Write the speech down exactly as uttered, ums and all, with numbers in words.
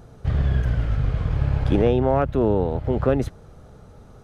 Que nem moto com cano